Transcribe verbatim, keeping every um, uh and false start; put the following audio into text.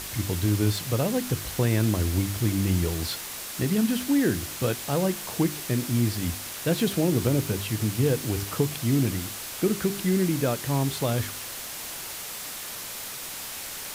people do this, but I like to plan my weekly meals. Maybe I'm just weird, but I like quick and easy. That's just one of the benefits you can get with CookUnity. Go to cookunity dot com slash